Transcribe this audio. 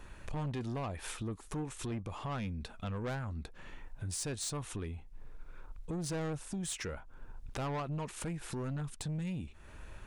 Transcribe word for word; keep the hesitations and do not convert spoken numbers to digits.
Pondered Life looked thoughtfully behind and around, and said softly, "O Zarathustra, thou art not faithful enough to me.